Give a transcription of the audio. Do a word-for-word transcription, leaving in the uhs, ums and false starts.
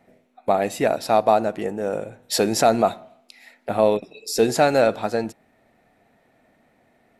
马来西亚沙巴那边的神山嘛，然后神山的爬山